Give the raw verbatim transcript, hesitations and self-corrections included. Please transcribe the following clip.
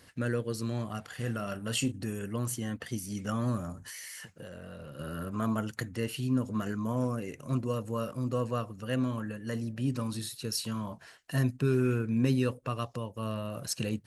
Malheureusement, après la, la chute de l'ancien président euh, euh, Muammar Kadhafi, normalement, et on doit avoir, on doit avoir vraiment le- la Libye dans une situation un peu meilleure par rapport à ce qu'elle a été